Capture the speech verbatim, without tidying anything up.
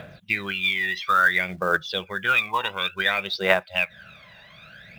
do we use for our young birds? So if we're doing wood hood, we obviously have to have